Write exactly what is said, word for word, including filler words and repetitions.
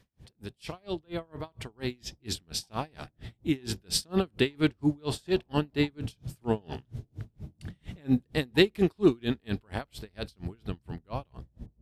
The child they are about to raise is Messiah, is the son of David who will sit on David's throne. And, and they conclude, and, and perhaps they had some wisdom from God on